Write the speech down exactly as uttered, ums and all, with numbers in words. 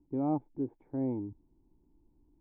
Get off this train.